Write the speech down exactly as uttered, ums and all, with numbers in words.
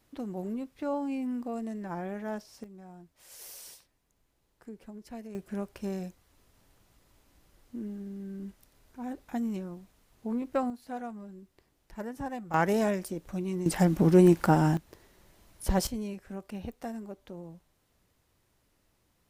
또 목류병인 거는 알았으면 그 경찰이 그렇게 음 아, 아니요. 목류병 사람은 다른 사람이 말해야 알지 본인은 잘 모르니까 자신이 그렇게 했다는 것도